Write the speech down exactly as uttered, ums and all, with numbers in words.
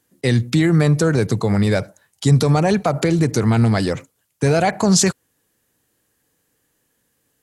el peer mentor de tu comunidad, quien tomará el papel de tu hermano mayor. Te dará consejos